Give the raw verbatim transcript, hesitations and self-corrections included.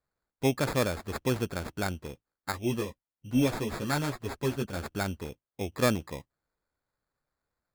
pocas horas después de trasplante, agudo, días o semanas después de trasplante, o crónico.